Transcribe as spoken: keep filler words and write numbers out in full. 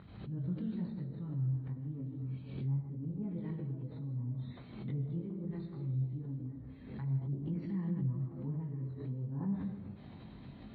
Nosotros las personas también, la semilla del alma que somos, requiere de unas condiciones para que esa alma pueda desplegar